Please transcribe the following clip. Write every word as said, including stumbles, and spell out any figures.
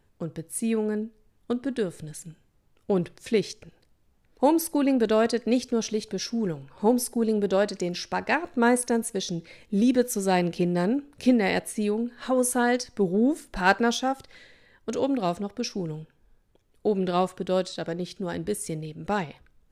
und Beziehungen und Bedürfnissen und Pflichten. Homeschooling bedeutet nicht nur schlicht Beschulung. Homeschooling bedeutet den Spagat meistern zwischen Liebe zu seinen Kindern, Kindererziehung, Haushalt, Beruf, Partnerschaft und obendrauf noch Beschulung. Obendrauf bedeutet aber nicht nur ein bisschen nebenbei.